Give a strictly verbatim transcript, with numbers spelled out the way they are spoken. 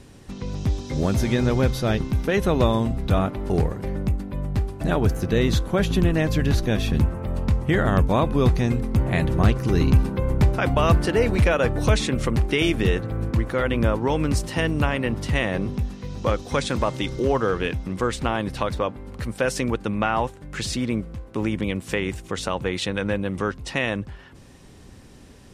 Once again, the website, faith alone dot org. Now with today's question and answer discussion, here are Bob Wilkin and Mike Lee. Hi, Bob. Today we got a question from David regarding uh, Romans ten, nine, and ten. A question about the order of it. In verse nine, it talks about confessing with the mouth, preceding believing in faith for salvation. And then in verse ten,